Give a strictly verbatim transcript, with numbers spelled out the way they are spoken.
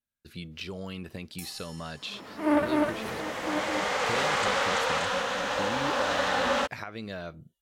If you joined, thank you so much. I really appreciate it. Today on podcast, though, we are having a